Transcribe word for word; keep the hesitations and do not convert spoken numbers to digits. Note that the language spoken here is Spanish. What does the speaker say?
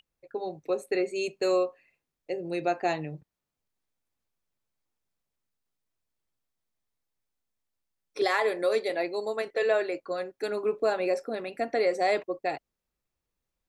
como un postrecito, es muy bacano. Claro, ¿no? Yo en algún momento lo hablé con, con un grupo de amigas, como a mí me encantaría esa época.